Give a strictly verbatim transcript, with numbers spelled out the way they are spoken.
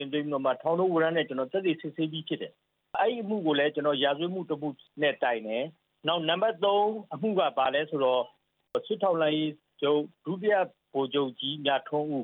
တင်သွင်းပြီးတော့မှထောင်တို့ဝရမ်းနဲ့ကျွန်တော်သက်သေစစ်ဆေးပြီးဖြစ်တယ်အဲ့ဒီအမှုကိုလည်းကျွန်တော်ရာဇဝတ်မှုတစ်မှုနဲ့တိုင်တယ်နောက်နံပါတ်သုံးအမှုကဘာလဲဆိုတော့စစ်ထောက်လိုင်းကျုပ်ဒုတိယဗိုလ်ချုပ်ကြီးမြတ်ထွန်းဦး